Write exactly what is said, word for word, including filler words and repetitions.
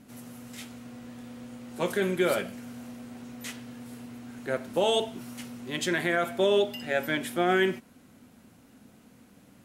Looking good. Got the bolt, inch and a half bolt, half inch fine.